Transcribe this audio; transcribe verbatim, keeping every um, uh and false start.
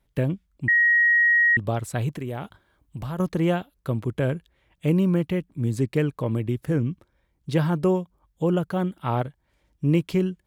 ᱢᱤᱫᱴᱟᱝ ᱵᱟᱨ ᱥᱟᱹᱦᱤᱛ ᱨᱮᱭᱟᱜ ᱵᱷᱟᱨᱚᱛ ᱨᱮᱭᱟᱜ computer animated musical comedy film ᱡᱟᱦᱟᱸ ᱫᱚ ᱚᱞᱟᱠᱟᱱ ᱟᱨ ᱱᱤᱠᱷᱤᱞ